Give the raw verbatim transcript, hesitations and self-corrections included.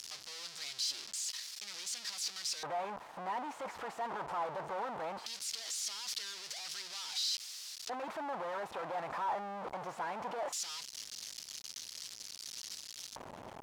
Boll and Branch sheets. In a recent customer survey, ninety-six percent replied that Boll and Branch sheets get softer with every wash. They're made from the rarest organic cotton and designed to get soft